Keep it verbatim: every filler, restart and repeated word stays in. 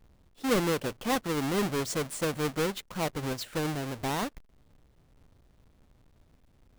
"He'll make a capital member," said Silverbridge, clapping his friend on the back.